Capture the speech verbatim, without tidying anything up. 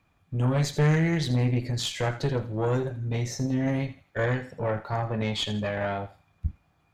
Noise barriers may be constructed of wood, masonry, earth, or a combination thereof.